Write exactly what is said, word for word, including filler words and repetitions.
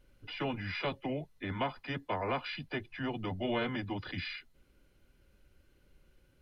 La description du château est marquée par l'architecture de Bohême et d'Autriche.